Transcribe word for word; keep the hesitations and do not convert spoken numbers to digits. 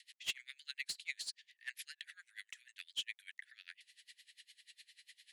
She mumbled an excuse and fled to her room to indulge in a good cry.